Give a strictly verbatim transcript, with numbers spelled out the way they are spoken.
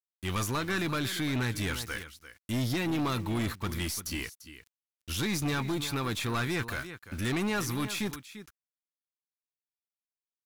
и возлагали большие надежды, и я не могу их подвести. Жизнь обычного человека для меня звучит